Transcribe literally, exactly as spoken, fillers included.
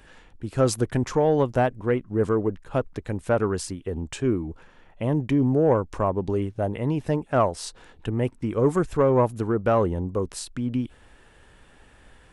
because the control of that great river would cut the Confederacy in two, and do more, probably, than anything else to make the overthrow of the rebellion both speedy